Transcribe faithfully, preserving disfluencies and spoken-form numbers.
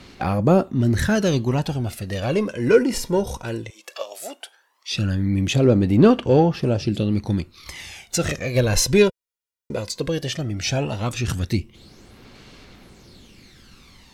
ארבע. מנחה את הרגולטורים הפדרליים לא לסמוך על התערבות של הממשל במדינות או של השלטון המקומי. צריך רגע להסביר, בארצות הברית יש לה ממשל רב שכבתי.